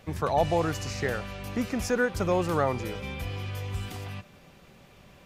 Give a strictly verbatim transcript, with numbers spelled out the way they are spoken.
for all boaters to share. Be considerate to those around you.